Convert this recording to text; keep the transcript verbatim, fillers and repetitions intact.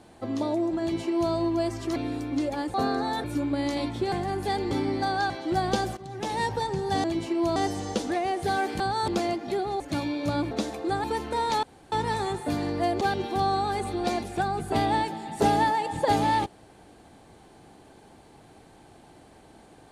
A moment you always try. We are one to make yours and love last forever. Let you always raise our heart, make those come love, love without us. And one voice, let's all say, say, say.